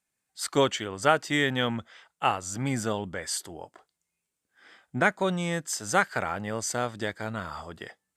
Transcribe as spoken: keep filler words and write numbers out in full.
Skočil za tieňom a zmizol bez stôp. Nakoniec zachránil sa vďaka náhode.